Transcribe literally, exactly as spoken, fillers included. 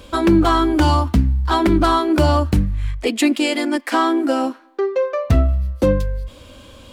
Umbongo, umbongo, they drink it in the Congo.